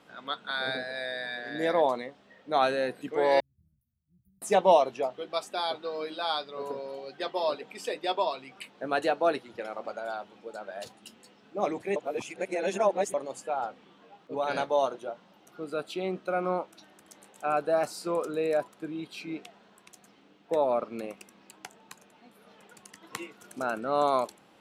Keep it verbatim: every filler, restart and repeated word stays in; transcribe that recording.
Ma, eh... Nerone? No, è tipo que... Zia Borgia. Quel bastardo, il ladro, Diabolic. Chi sei? Diabolic? Eh, ma Diabolic che è una roba da, da vecchio. No, Lucrezia, perché la roba è pornostar. Luana okay. Borgia. Cosa c'entrano adesso le attrici porne? Ma no,